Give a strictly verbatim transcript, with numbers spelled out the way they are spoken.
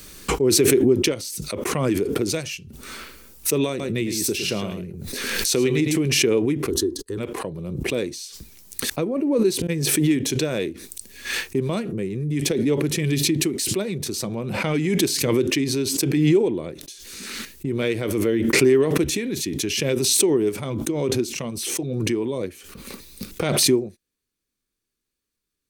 or as if it were just a private possession. The light needs to shine, so we need to ensure we put it in a prominent place. I wonder what this means for you today. It might mean you take the opportunity to explain to someone how you discovered Jesus to be your light. You may have a very clear opportunity to share the story of how God has transformed your life. Perhaps you'll